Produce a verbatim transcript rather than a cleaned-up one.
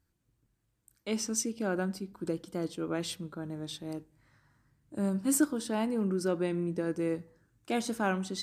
احساسی که آدم توی کودکی تجربهش میکنه و شاید حس خوشایندی اون روزا بهم میداده، گرچه فراموشش